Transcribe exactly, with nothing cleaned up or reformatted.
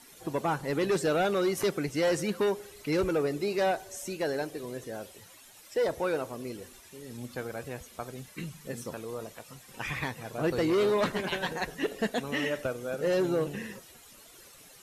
Tu papá, Evelio Serrano, dice: felicidades, hijo, que Dios me lo bendiga, siga adelante con ese arte. Sí, hay apoyo en la familia. Sí, muchas gracias, padre. Eso. Un saludo a la casa. Ahorita llego. No me voy a tardar. Eso.